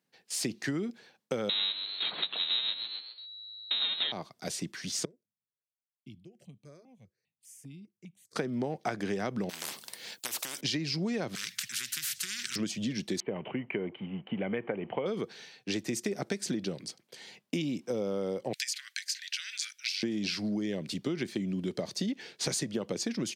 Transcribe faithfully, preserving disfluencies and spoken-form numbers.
c'est que euh, assez puissant et d'autre part, c'est extrêmement agréable en parce que j'ai joué avec, j'ai testé, je me suis dit, je vais tester un truc qui, qui la mette à l'épreuve. J'ai testé Apex Legends et euh, en testant Apex Legends, j'ai joué un petit peu, j'ai fait une ou deux parties, ça s'est bien passé, je me suis